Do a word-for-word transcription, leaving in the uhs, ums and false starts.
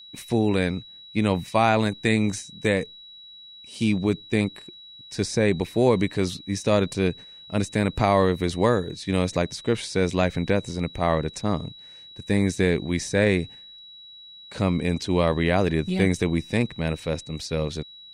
and, you know, violent things that he would think to say before, because he started to understand the power of his words. You know, it's like the scripture says, life and death is in the power of the tongue. The things that we say come into our reality. The yeah. things that we think manifest themselves.